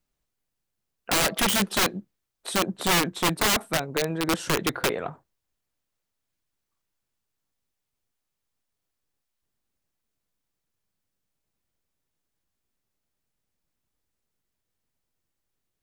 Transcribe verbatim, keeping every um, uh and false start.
啊，就是只只只只加粉跟这个水就可以了。